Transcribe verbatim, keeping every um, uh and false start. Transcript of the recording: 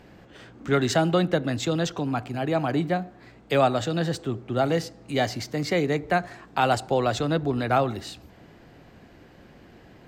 priorizando intervenciones con maquinaria amarilla, evaluaciones estructurales y asistencia directa a las poblaciones vulnerables.